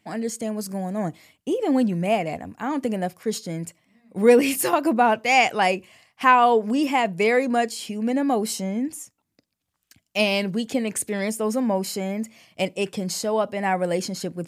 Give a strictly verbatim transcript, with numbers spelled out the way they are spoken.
understand what's going on. Even when you're mad at them. I don't think enough Christians really talk about that. Like how we have very much human emotions and we can experience those emotions and it can show up in our relationship with